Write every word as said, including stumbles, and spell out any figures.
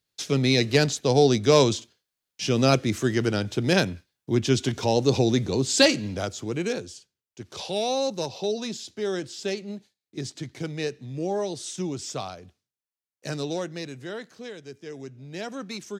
blasphemy against the Holy Ghost shall not be forgiven unto men, which is to call the Holy Ghost Satan. That's what it is. To call the Holy Spirit Satan is to commit moral suicide. And the Lord made it very clear that there would never be forgiveness